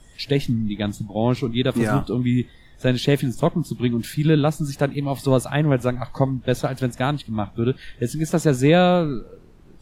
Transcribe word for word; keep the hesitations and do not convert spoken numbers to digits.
stechen, die ganze Branche, und jeder versucht ja. irgendwie seine Schäfchen ins Trocknen zu bringen, und viele lassen sich dann eben auf sowas ein, weil sie sagen, ach komm, besser als wenn es gar nicht gemacht würde. Deswegen ist das ja sehr